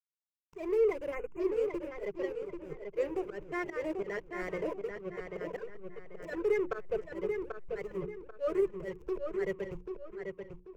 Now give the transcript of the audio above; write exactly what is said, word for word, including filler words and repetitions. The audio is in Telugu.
చెన్నై నగరానికి నీటిగా సరఫరా రెండు వర్షాధార జలాశయాలలో చంద్రం పాకం మరియు కోరూరు మరపల్లి మరపల్లి